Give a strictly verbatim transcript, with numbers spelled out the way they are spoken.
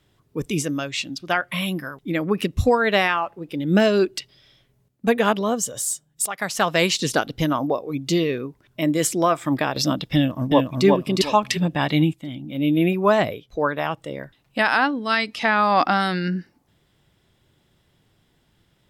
with these emotions, with our anger. You know, we could pour it out, we can emote, but God loves us. It's like our salvation does not depend on what we do, and this love from God is not dependent on what we do. We can talk to him about anything and in any way, pour it out there. Yeah, I like how um,